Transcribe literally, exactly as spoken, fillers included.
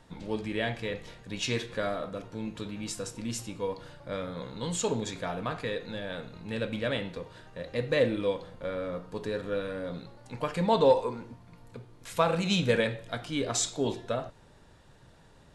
vuol dire anche ricerca dal punto di vista stilistico, eh, non solo musicale ma anche eh, nell'abbigliamento. Eh, è bello eh, poter eh, in qualche modo eh, far rivivere a chi ascolta